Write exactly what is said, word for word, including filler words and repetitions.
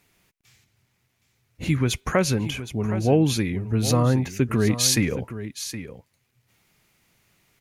He was present he was when present Wolsey when resigned Wolsey the Great Seal. The Great Seal.